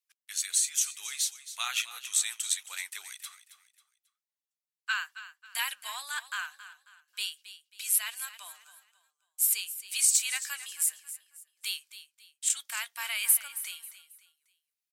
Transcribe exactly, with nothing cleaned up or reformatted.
Exercício dois, página duzentos e quarenta e oito. A. Dar bola a. B. Pisar na bola. C. Vestir a camisa. D. Chutar para escanteio.